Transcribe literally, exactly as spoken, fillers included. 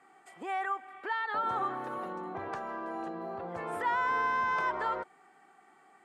Nie rób planów.